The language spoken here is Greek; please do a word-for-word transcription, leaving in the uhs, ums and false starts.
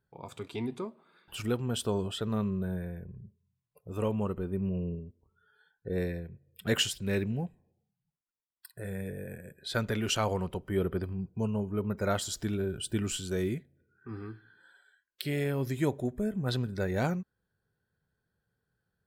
αυτοκίνητο. Τους βλέπουμε στο, σε έναν ε, δρόμο, ρε παιδί μου, ε, έξω στην έρημο, ε, σε ένα τελείως άγωνο τοπίο, ρε παιδί μου, μόνο βλέπουμε τεράστιους στήλ, στήλους της ΔΕΗ. Mm-hmm. Και οδηγεί ο Κούπερ μαζί με την Νταϊάν